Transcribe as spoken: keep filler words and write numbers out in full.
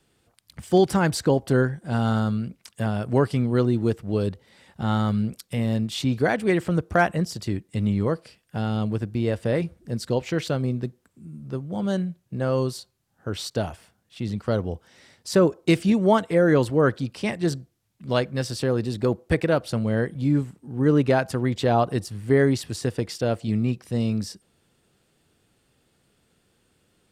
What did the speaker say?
full-time sculptor, um, uh, working really with wood. Um, and she graduated from the Pratt Institute in New York uh, with a B F A in sculpture. So, I mean, the the woman knows her stuff. She's incredible. So if you want Ariel's work, you can't just like necessarily just go pick it up somewhere. You've really got to reach out. It's very specific stuff, unique things.